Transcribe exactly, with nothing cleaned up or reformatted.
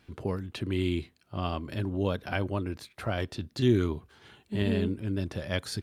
important to me, um, and what I wanted to try to do, Mhm. and and then to execute.